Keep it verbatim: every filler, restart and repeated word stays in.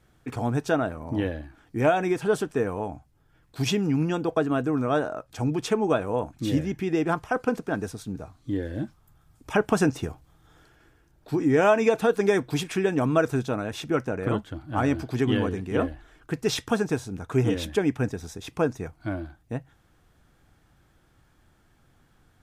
경험했잖아요. 예. 외환위기 터졌을 때요. 구십육 년도까지만 해도 우리나라 정부 채무가요. 예. 지디피 대비 한 팔 퍼센트뿐이 안 됐었습니다. 예. 팔 퍼센트요. 구, 외환위기가 터졌던 게 구십칠 년 연말에 터졌잖아요. 십이월 달에요. 그렇죠. 예. 아이엠에프 구제금리가 예. 된 게요. 예. 그때 십 퍼센트였습니다. 그 해 예. 십 점 이 퍼센트였었어요. 십 퍼센트요. 예. 예?